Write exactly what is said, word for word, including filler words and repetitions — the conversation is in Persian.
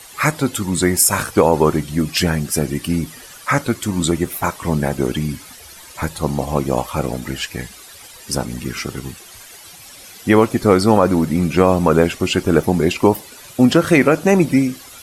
حتی تو روزای سخت آوارگی و جنگ زدگی، حتی تو روزای فقر و نداری، حتی ماهای آخر عمرش که زمین گیر شده بود. یه بار که تازه اومده بود اینجا، مادرش پشت تلفن بهش گفت اونجا خیرات نمیدی؟